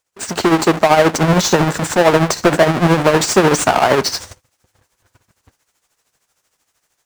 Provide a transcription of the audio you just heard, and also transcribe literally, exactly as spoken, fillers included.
executed by a demolition for failing to prevent Nero's suicide.